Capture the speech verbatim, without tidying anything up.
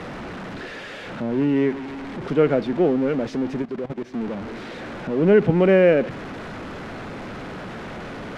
이 구절 가지고 오늘 말씀을 드리도록 하겠습니다. 오늘 본문의